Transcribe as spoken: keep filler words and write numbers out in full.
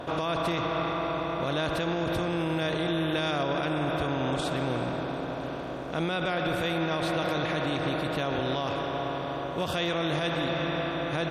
حقاته ولا تموتن إلا وأنتم مسلمون. أما بعد، فإن أصدق الحديث كتاب الله، وخير الهدي